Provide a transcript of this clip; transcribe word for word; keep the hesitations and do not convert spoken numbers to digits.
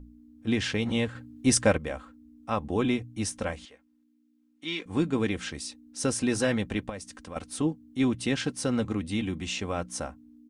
лишениях и скорбях, о боли и страхе. И, выговорившись, со слезами припасть к Творцу и утешиться на груди любящего Отца.